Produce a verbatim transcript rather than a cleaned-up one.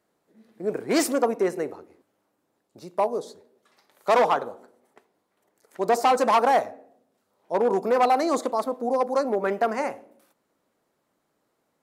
लेकिन रेस में कभी तेज नहीं भागे, जीत पाओगे उससे। करो हार्डवर्क। वो दस साल से भाग रहा है और वो रुकने वाला नहीं है, उसके पास में पूरा का पूरा एक मोमेंटम है।